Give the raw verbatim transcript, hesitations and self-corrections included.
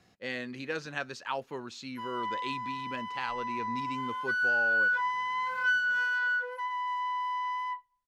And he doesn't have this alpha receiver, the A B mentality of needing the football.